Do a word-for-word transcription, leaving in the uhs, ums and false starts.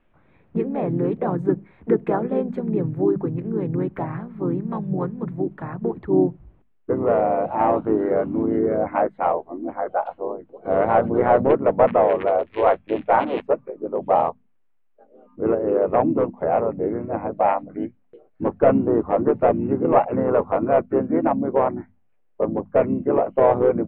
Những mẻ lưới đỏ rực được kéo lên trong niềm vui của những người nuôi cá với mong muốn một vụ cá bội thu. Tức là ao thì nuôi hai sào khoảng hai tạ thôi. hai mươi hai mươi mốt là bắt đầu là thu hoạch trên táng để xuất để cho đồng bào. Với lại giống tôi khỏe rồi để đến hai ba mà đi. Một cân thì khoảng cái tầm như cái loại này là khoảng trên dưới năm mươi con này. Còn một cân cái loại to hơn thì